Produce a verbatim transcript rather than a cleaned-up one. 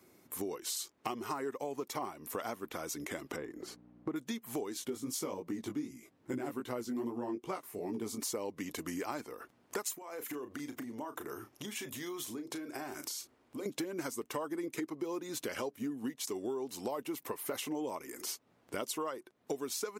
Voice. I'm hired all the time for advertising campaigns. But a deep voice doesn't sell B two B, and advertising on the wrong platform doesn't sell B two B either. That's why if you're a B two B marketer, you should use LinkedIn Ads. LinkedIn has the targeting capabilities to help you reach the world's largest professional audience. That's right. Over seventy